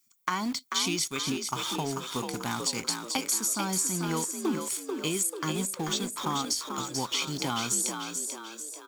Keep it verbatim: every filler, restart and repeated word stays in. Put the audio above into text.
And she's written a whole book about it. Exercising your oomph is an important part of what she does.